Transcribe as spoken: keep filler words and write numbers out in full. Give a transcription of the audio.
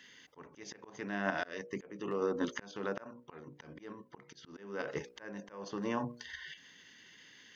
¿Por qué se acogen a este capítulo en el caso de LATAM? Pues también porque su deuda está en Estados Unidos